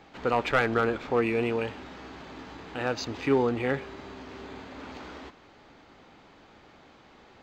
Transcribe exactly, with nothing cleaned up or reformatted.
but I'll try and run it for you anyway. I have some fuel in here.